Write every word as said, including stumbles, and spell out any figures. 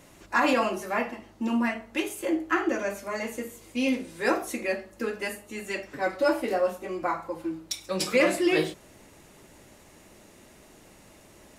Eier und so weiter, nur mal ein bisschen anderes, weil es ist viel würziger, tut das diese Kartoffel aus dem Backofen. Und wirklich